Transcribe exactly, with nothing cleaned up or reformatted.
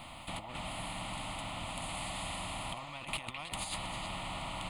Automatic headlights.